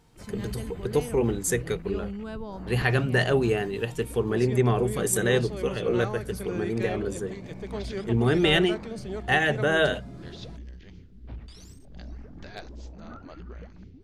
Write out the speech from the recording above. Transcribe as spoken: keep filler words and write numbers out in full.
كانت بتخ- بتخرم السكة كلها. ريحة جامدة قوي يعني، ريحة الفورمالين دي Siento, معروفة، اسأل اي dicen دكتور los هيقول لك soldados ريحة que se الفورمالين دي dedican a عاملة ازاي. este, este concierto porque المهم la verdad يعني، que el señor que قاعد tira mucho. بقى. And that's not my brain.